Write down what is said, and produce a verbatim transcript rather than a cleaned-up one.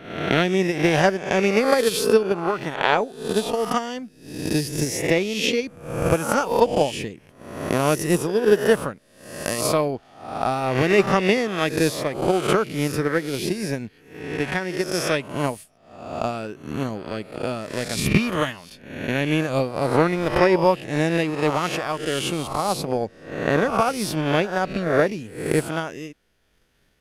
I mean, they haven't. I mean, they might have still been working out this whole time to stay in shape, but it's not football shape. You know, it's it's a little bit different. So uh, when they come in like this, like cold turkey into the regular season, they kind of get this like you know, uh, you know, like uh, like a speed round. You know what I mean? Of, of learning the playbook, and then they they want you out there as soon as possible, and their bodies might not be ready, if not. It,